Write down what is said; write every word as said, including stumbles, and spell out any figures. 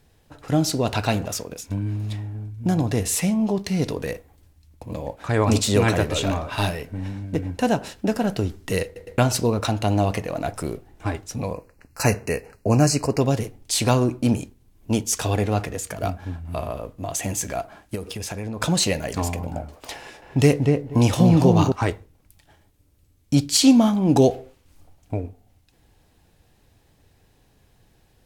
フランス語は高いんだそうです。なので戦後程度でこの日常会話が、はい、でただだからといってフランス語が簡単なわけではなく、はい、そのかえって同じ言葉で違う意味に使われるわけですから、うんうんうん、あまあセンスが要求されるのかもしれないですけども、でで日本語は、はい、いちまんご